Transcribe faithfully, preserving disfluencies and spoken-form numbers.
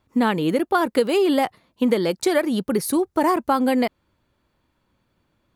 நான் எதிர்பார்க்கவே இல்ல இந்த லெக்சரர் இப்படி சூப்பரா இருப்பாங்கன்னு